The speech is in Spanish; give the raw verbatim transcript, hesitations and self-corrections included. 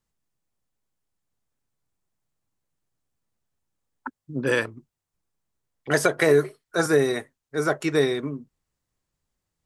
De esa que es de es de aquí de